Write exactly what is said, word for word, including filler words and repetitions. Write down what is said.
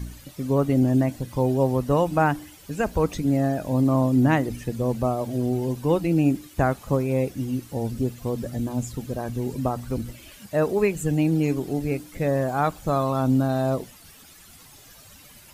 godine nekako u ovo doba započinje ono najljepše doba u godini, tako je i ovdje kod nas u gradu Bakru. Uvijek zanimljiv, uvijek aktualan,